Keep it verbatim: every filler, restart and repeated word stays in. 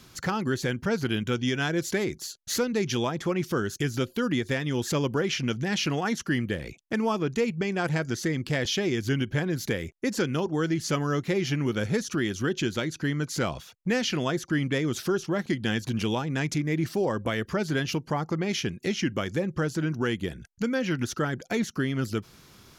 Congress and President of the United States. Sunday, July twenty-first is the thirtieth annual celebration of National Ice Cream Day. And while the date may not have the same cachet as Independence Day, it's a noteworthy summer occasion with a history as rich as ice cream itself. National Ice Cream Day was first recognized in July nineteen eighty-four by a presidential proclamation issued by then-President Reagan. The measure described ice cream as the